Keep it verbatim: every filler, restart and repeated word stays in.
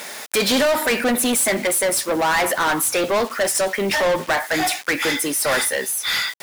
Digital frequency synthesis relies on stable crystal-controlled reference frequency sources.